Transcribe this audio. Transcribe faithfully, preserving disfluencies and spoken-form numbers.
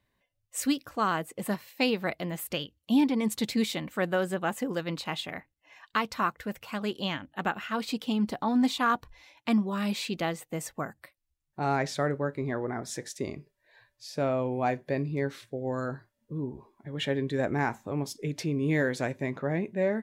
Sweet Claude's is a favorite in the state and an institution for those of us who live in Cheshire. I talked with Kelly Ann about how she came to own the shop and why she does this work. Uh, I started working here when I was sixteen. So I've been here for, ooh, I wish I didn't do that math, almost eighteen years, I think, right there.